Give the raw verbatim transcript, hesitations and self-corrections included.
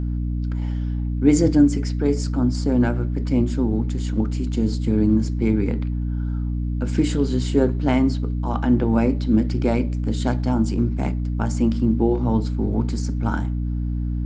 Residents expressed concern over potential water shortages during this period. Officials assured plans are underway to mitigate the shutdown's impact by sinking boreholes for water supply.